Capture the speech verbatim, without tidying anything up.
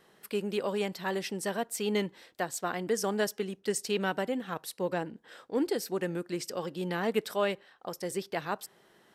gegen die orientalischen Sarazenen. Das war ein besonders beliebtes Thema bei den Habsburgern. Und es wurde möglichst originalgetreu aus der Sicht der Habsburger